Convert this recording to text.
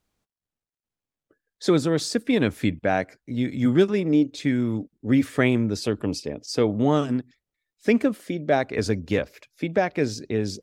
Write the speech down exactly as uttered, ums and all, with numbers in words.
So as a recipient of feedback, you, you really need to reframe the circumstance. So one, think of feedback as a gift. Feedback is, is